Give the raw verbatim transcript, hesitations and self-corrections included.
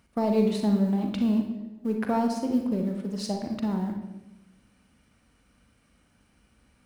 Friday, December nineteenth, we crossed the equator for the second time.